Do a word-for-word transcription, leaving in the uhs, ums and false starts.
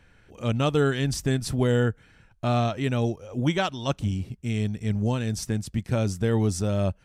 Another instance where, uh, you know, we got lucky in, in one instance because there was a,